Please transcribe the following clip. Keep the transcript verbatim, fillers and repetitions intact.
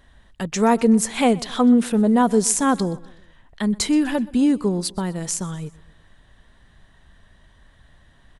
A dragon's head hung from another's saddle, and two had bugles by their side.